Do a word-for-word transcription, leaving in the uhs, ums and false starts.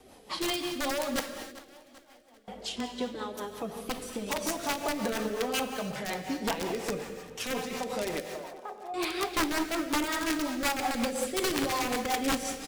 ช่วยเขาชัดจุดเรามา for six days เพราะพวกเขาต้องเดินรอบกำแพงที่ใหญ่ที่สุดเท่าที่เขาเคยเห็น They had to walk around the wall, the city wall that is